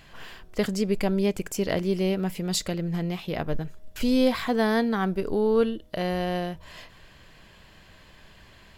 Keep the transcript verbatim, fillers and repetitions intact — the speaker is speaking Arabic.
بتاخديه بكميات كتير قليلة، ما في مشكلة من هالناحية أبدا. في حدا عم بيقول آه